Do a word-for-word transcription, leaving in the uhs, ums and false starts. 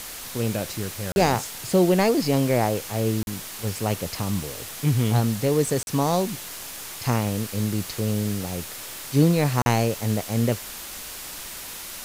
explain that to your parents? Yeah. So when I was younger, I, I was like a tomboy. Mm-hmm. Um, there was a small time in between like junior high and the end of